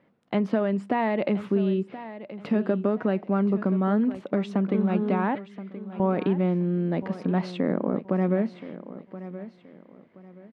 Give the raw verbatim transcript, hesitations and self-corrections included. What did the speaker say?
And so instead, if so we instead, if took we a book, like one book a month like or something mm-hmm. like that, or, something like or that, even like or a semester or whatever, or whatever.